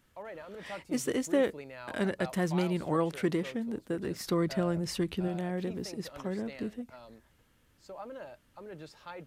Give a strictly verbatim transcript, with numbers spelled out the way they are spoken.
Is, is there a, a Tasmanian oral tradition that, that the storytelling, the circular narrative is, is part of, do you think? Um, so I'm going to I'm going to just hide